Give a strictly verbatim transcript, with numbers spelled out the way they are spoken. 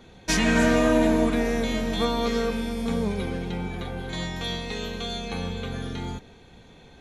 Shooting for the moon.